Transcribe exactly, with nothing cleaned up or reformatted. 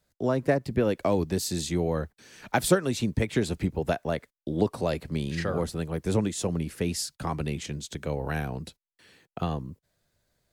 like that to be like, oh, this is your. I've certainly seen pictures of people that like look like me sure. or something like. There's only so many face combinations to go around. Um,